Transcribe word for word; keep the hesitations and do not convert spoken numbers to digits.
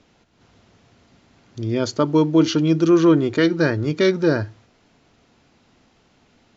я с тобой больше не дружу никогда никогда